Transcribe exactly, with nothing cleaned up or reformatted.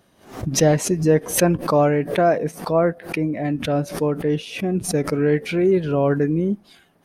Jesse Jackson, Coretta Scott King and Transportation Secretary Rodney